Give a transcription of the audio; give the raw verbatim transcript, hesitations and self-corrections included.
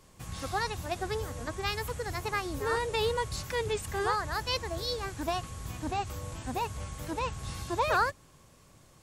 ところでこれ飛ぶにはどのくらいの速度出せばいいの？なんで今聞くんですか？もうローテートでいいや。飛べ飛べ飛べ飛べ飛べ。